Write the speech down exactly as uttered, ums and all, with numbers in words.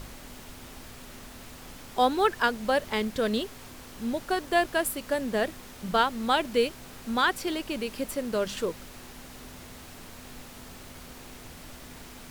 অমর আকবর Antony Muqaddar কা সিকন্দর বা মর্দে মা ছেলেকে দেখেছেন দর্শক